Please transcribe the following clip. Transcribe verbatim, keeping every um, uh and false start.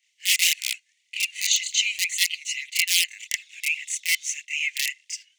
Envision Chief Executive did not have comedy and sponsor the event.